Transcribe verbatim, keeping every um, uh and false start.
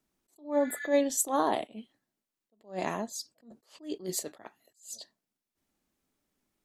What's the world's greatest lie? The boy asked, completely surprised.